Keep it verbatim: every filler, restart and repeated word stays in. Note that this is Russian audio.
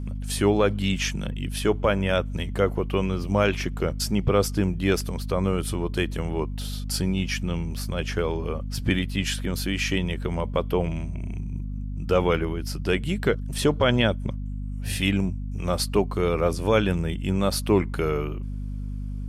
все логично и все понятно, и как вот он из мальчика с непростым детством становится вот этим вот циничным сначала спиритическим священником, а потом доваливается до гика, все понятно. Фильм настолько разваленный и настолько